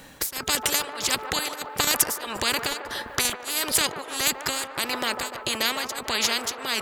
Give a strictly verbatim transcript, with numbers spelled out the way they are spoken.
व्हॉट्सॲपांतल्या म्हज्या पयल्या पांच संपर्कांक पेटीएमचो उल्लेख कर आनी म्हाका इनामाच्या पयशांची म्हायती दी